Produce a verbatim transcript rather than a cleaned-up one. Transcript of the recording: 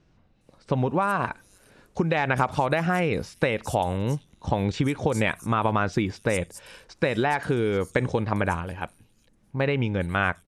สมมุติว่าคุณแดนนะครับเขาได้ให้สเตจของของชีวิตคนเนี่ยมาประมาณสี่สเตจสเตจแรกคือเป็นคนธรรมดาเลยครับไม่ได้มีเงินมาก